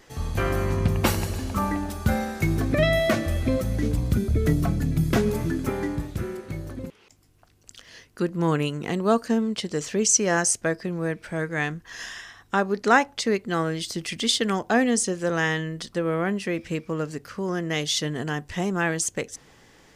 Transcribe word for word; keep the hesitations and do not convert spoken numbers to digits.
Good morning and welcome to the three C R Spoken Word program. I would like to acknowledge the traditional owners of the land, the Wurundjeri people of the Kulin Nation, and I pay my respects